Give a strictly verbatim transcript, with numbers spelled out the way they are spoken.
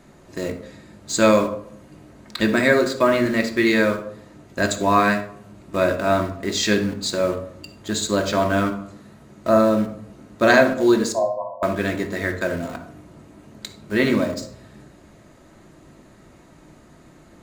thing. So if my hair looks funny in the next video, that's why, but um, it shouldn't, so just to let y'all know. Um, but I haven't fully decided if I'm going to get the haircut or not. But anyways,